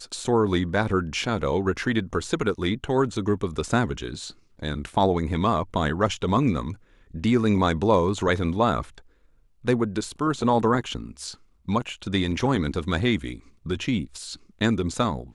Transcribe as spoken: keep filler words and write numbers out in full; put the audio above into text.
sorely battered shadow retreated precipitately towards a group of the savages, and following him up I rushed among them, dealing my blows right and left. They would disperse in all directions, much to the enjoyment of Mehevi, the chiefs, and themselves.